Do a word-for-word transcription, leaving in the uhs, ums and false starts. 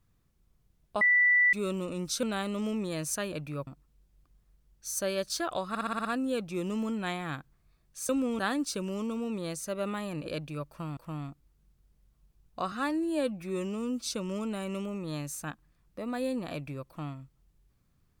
Aduonu nkyɛmu nan no mu mmiɛnsa yɛ aduɔkron. Sɛ yɛkyɛ ɔha ne aduonum nan a, saa nkyɛmu no mu mmiɛnsa bɛma yɛn aduɔkron. Ɔha ne aduonu nkyɛmu nan no mu mmiɛnsa bɛma yɛnya aduɔkron.